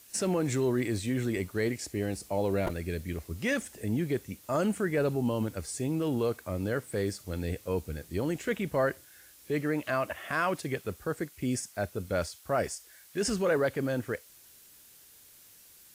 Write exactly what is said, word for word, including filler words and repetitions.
Someone jewelry is usually a great experience all around. They get a beautiful gift, and you get the unforgettable moment of seeing the look on their face when they open it. The only tricky part, figuring out how to get the perfect piece at the best price. This is what I recommend for